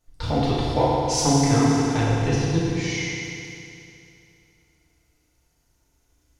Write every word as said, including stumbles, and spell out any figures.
trente-trois cent quinze à la Teste de Buch.